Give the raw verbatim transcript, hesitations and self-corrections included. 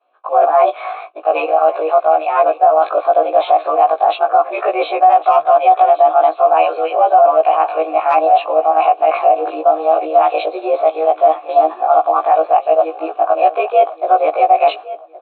kormány, mikor végrehajtói hatalmi ágat beavatkozhat az igazságszolgáltatásnak a működésében, nem tartalmi értelemben, hanem szabályozói oldalról, tehát hogy hány éves korban mehetnek nyugdíjba a bírák és az ügyészek, illetve milyen alapon határozzák meg a nyugdíjuknak a mértékét. Ez azért érdekes,